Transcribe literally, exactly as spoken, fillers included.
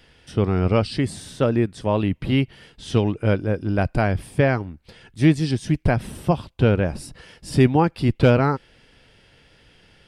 sur un rocher solide, tu vas avoir les pieds sur euh, la, la terre ferme. Dieu dit, je suis ta forteresse. C'est moi qui te rends